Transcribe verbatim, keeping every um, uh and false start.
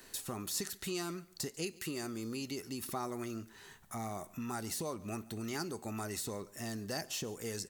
from six p.m. to eight p.m. immediately following uh, Marisol, Montuneando con Marisol, and that show airs